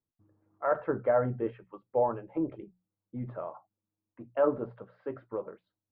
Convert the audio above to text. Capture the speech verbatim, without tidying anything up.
Arthur Gary Bishop was born in Hinckley, Utah, the eldest of six brothers.